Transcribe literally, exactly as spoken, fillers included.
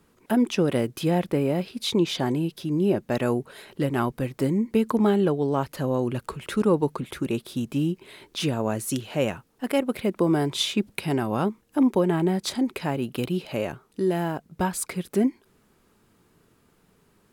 ئەم جۆرە دیاردەیە هیچ نیشانەیەکی نییە بەرەو لەناوبردن، بێگومان لە وڵاتەوە و لە کولتورۆ بۆ کولتورێکی دی جیاوازی هەیە. ئەگەر بکرێت بۆمان شی بکەنەوە، ئەم بۆنانە چەند کاریگەری هەیە لە باسکردن،